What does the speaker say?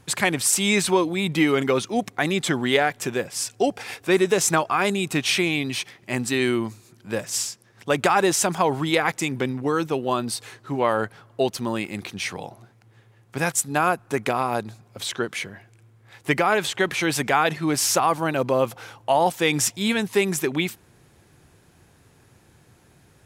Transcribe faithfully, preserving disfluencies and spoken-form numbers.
just kind of sees what we do and goes, oop, I need to react to this. Oop, they did this. Now I need to change and do this. Like God is somehow reacting, but we're the ones who are ultimately in control. But that's not the God of Scripture. The God of Scripture is a God who is sovereign above all things, even things that we